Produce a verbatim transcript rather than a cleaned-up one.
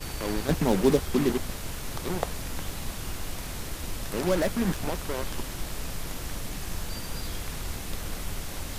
مكونات موجودة في كل بيت. هو الاكل مش مصر اصلا.